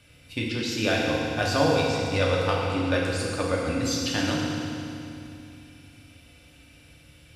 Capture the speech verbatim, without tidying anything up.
Future C I O. As always, if you have a topic you'd like us to cover on this channel,